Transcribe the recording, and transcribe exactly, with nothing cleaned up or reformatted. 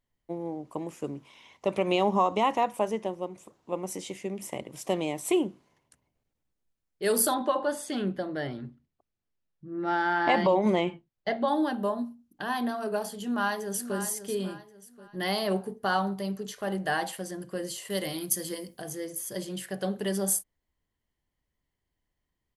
um, como filme. Então, pra mim é um hobby. Ah, tá pra fazer? Então vamos, vamos assistir filme e série. Você também é assim? Eu sou um pouco assim também, É mas bom, né? é bom, é bom. Ai, não, eu gosto demais das coisas que, né, ocupar um tempo de qualidade fazendo coisas diferentes. A gente- às vezes a gente fica tão preso às